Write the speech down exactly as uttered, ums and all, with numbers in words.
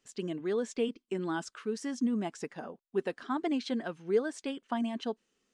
investing in real estate in Las Cruces, New Mexico, with a combination of real estate financial